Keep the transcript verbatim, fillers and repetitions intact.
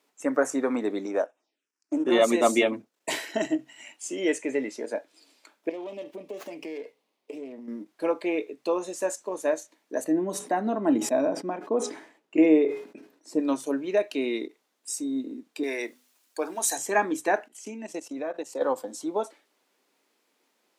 siempre ha sido mi debilidad. Entonces, sí, a mí también. Sí, es que es deliciosa. Pero bueno, el punto está en que eh, creo que todas esas cosas las tenemos tan normalizadas, Marcos, que se nos olvida que, sí, que podemos hacer amistad sin necesidad de ser ofensivos